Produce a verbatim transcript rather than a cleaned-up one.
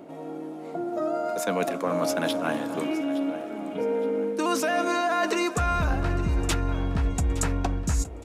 Você vai tripar uma cena estranha, tu. Tu sempre vai tripar.